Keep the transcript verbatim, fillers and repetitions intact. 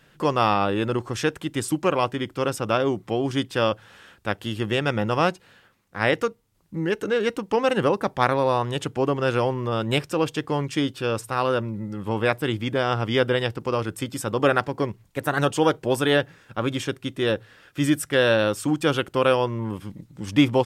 Na jednoducho všetky tie superlatívy, ktoré sa dajú použiť, tak ich vieme menovať. A je to, je to, je to pomerne veľká paralela, niečo podobné, že on nechcel ešte končiť, stále vo viacerých videách a vyjadreniach to povedal, že cíti sa dobre. Napokon, keď sa na ňo človek pozrie a vidí všetky tie fyzické súťaže, ktoré on vždy v